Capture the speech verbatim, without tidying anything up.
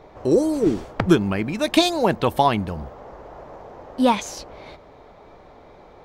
Oh, then maybe the king went to find them. Yes.